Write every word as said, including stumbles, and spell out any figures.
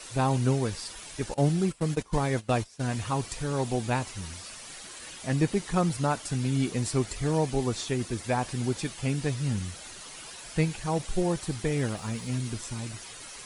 Thou knowest, if only from the cry of thy Son, how terrible that is. And if it comes not to me in so terrible a shape as that in which it came to him, think how poor to bear I am beside